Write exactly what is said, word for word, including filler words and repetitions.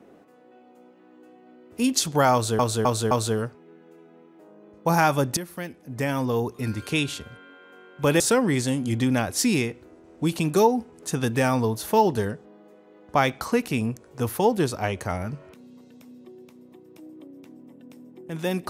Each browser, browser, browser will have a different download indication. But if for some reason you do not see it, we can go to the downloads folder by clicking the folders icon and then